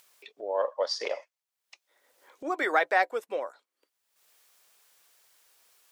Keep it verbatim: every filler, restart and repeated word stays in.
or, or sale. We'll be right back with more.